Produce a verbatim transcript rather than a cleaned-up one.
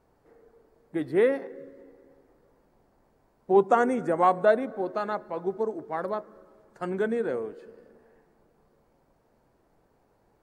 કે જે પોતાની જવાબદારી પોતાના પગ ઉપર ઉપાડવા થનગની રહ્યો છે.